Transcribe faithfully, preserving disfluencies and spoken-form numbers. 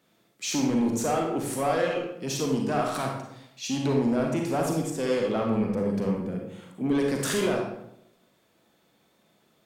שהוא מנוצל, הוא פרייר, יש לו מידה אחת שהיא דומיננטית, ואז הוא מצטער למה הוא נתן יותר מדי. הוא מלכתחילה